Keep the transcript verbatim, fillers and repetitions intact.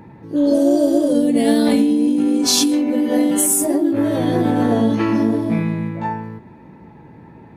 ونعيش بلا سماح.